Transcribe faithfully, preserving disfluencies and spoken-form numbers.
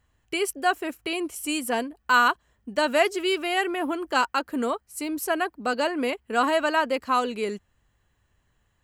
टिस द fifteenth season आ the ways we where मे हुनका एखनो सिम्पसनक बगलमे रहयवला देखाओल गेल।